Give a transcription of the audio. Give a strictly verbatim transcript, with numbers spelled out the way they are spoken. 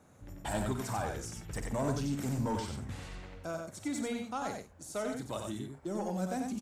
Hankook Tires, technology in motion. Uh, excuse me. Hi. Sorry to bother you. You're on my bank